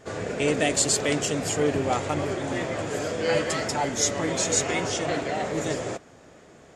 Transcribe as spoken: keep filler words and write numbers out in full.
Airbag suspension through to one hundred eighty ton spring suspension with it.